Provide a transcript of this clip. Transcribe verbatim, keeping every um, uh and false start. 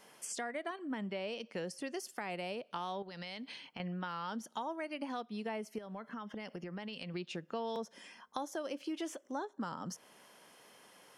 Started on Monday. It goes through this Friday. All women and moms, all ready to help you guys feel more confident with your money and reach your goals. Also, if you just love moms.